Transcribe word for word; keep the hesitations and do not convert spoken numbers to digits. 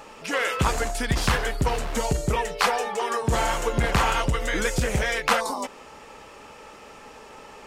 Yeah, hop into the Chevy, four door, blow drone, wanna ride with me, ride with me, let your head down.